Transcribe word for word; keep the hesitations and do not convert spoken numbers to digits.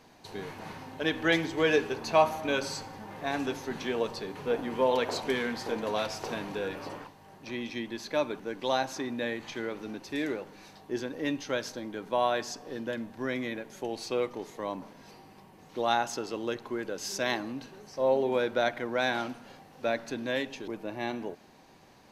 And it brings with it the toughness and the fragility that you've all experienced in the last ten days. Gigi discovered the glassy nature of the material is an interesting device in then bringing it full circle from glass as a liquid, as sand, all the way back around, back to nature with the handle.